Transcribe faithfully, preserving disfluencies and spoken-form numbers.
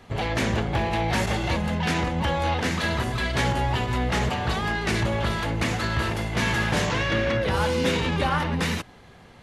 Got me, got me.